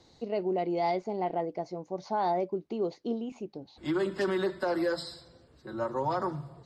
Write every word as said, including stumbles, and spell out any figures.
Irregularidades en la erradicación forzada de cultivos ilícitos. Y veinte mil hectáreas se las robaron.